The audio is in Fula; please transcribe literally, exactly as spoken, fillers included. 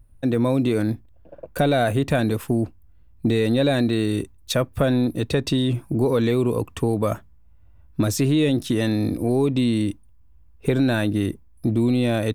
Nyalande mawni on kala hitande fuu nde nyalande chappan e taati goo lewru Oktoba. Masihiyanke en wodi hirnaange duniya.